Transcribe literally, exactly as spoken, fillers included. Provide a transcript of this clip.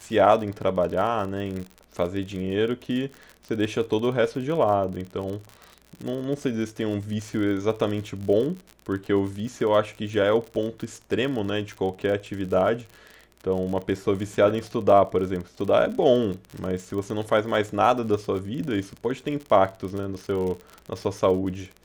viciado em trabalhar, né, em fazer dinheiro, que você deixa todo o resto de lado. Então, não, não sei dizer se tem um vício exatamente bom, porque o vício eu acho que já é o ponto extremo, né, de qualquer atividade. Então, uma pessoa viciada em estudar, por exemplo, estudar é bom, mas se você não faz mais nada da sua vida, isso pode ter impactos, né, no seu, na sua saúde.